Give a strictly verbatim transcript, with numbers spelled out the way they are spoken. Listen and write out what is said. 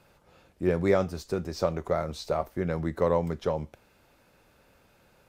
You know, we understood this underground stuff. You know, we got on with John